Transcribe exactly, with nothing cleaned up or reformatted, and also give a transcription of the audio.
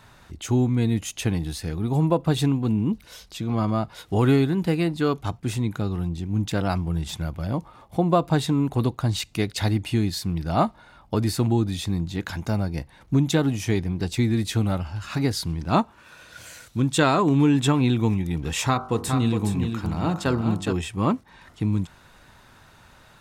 좋은 메뉴 추천해 주세요. 그리고 혼밥 하시는 분 지금 아마 월요일은 되게 저 바쁘시니까 그런지 문자를 안 보내시나 봐요. 혼밥 하시는 고독한 식객 자리 비어 있습니다. 어디서 뭐 드시는지 간단하게 문자로 주셔야 됩니다. 저희들이 전화를 하겠습니다. 문자 우물정 일공육입니다. 샵 버튼 일공육일, 짧은 문자 오십 원, 긴 문자